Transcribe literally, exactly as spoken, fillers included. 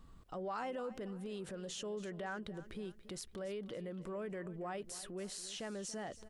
A wide-open V from the shoulder down to the peak displayed an embroidered white Swiss chemisette.